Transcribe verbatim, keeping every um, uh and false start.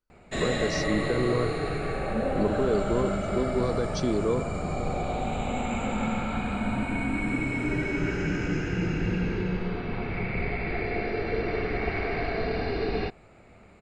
badasiganwa mu rwego rwo guha agaciro